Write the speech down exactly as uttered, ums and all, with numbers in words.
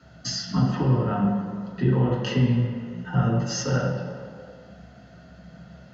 and follow them, the old king had said.